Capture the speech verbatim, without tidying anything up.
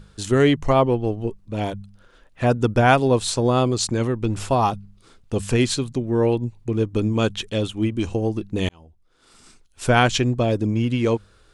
It's very probable that had the Battle of Salamis never been fought, the face of the world would have been much as we behold it now, fashioned by the mediocre